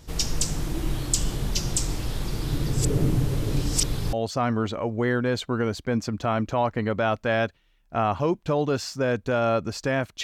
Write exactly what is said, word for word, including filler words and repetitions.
Alzheimer's awareness. We're going to spend some time talking about that. Uh, Hope told us that uh, the staff